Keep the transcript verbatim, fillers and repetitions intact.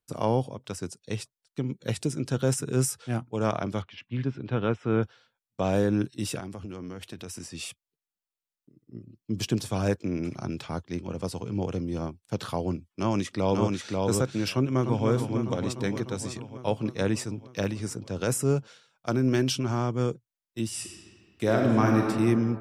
auch, ob das jetzt echt echtes Interesse ist ja. oder einfach gespieltes Interesse, weil ich einfach nur möchte, dass sie sich ein bestimmtes Verhalten an den Tag legen oder was auch immer oder mir vertrauen. Ne? Und ich glaube, ja, und ich glaube, das hat mir schon immer geholfen, weil ich denke, dass ich auch ein ehrliches, ehrliches Interesse an den Menschen habe. Ich gerne meine Themen